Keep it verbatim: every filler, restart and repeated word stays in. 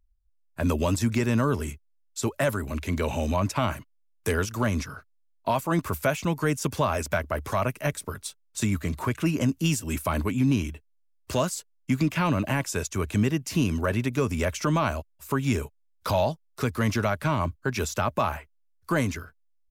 And the ones who get in early so everyone can go home on time. There's Grainger, offering professional-grade supplies backed by product experts so you can quickly and easily find what you need. Plus, you can count on access to a committed team ready to go the extra mile for you. Call, click Grainger dot com, or just stop by. Grainger,